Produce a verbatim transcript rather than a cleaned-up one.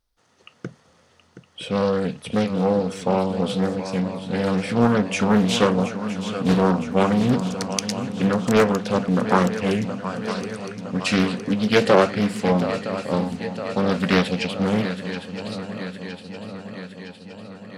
So it's making all the files and everything. Now if you want to join the server without wanting it, you're not going to be able to type in the I P, which is, you get the I P from um, one of the videos I just made.